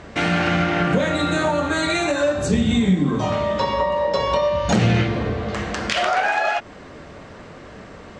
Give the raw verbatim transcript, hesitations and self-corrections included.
When you know I'm making up to you.